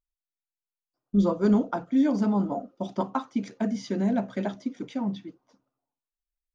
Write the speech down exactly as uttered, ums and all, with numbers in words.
Nous en venons à plusieurs amendements portant article additionnel après l'article quarante-huit.